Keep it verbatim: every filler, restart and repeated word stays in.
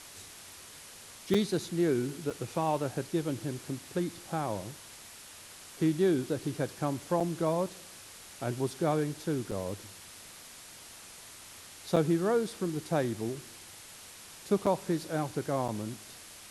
Jesus knew that the Father had given him complete power. He knew that he had come from God and was going to God. So he rose from the table, took off his outer garment,